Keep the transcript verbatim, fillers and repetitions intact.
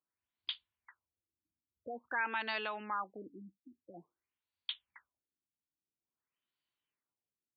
taskama nyalawma gulɗum fuɗɗa.